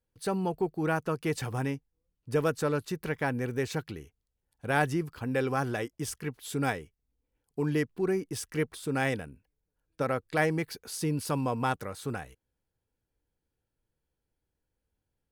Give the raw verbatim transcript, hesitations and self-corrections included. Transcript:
अचम्मको कुरा त के छ भने जब चलचित्रका निर्देशकले राजीव खन्डेलवाललाई स्क्रिप्ट सुनाए, उनले पुरै स्क्रिप्ट सुनाएनन् तर क्लाइमेक्स सिनसम्म मात्र सुनाए।